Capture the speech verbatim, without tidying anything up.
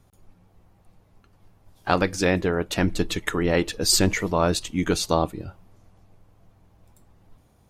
Alexander attempted to create a centralized Yugoslavia.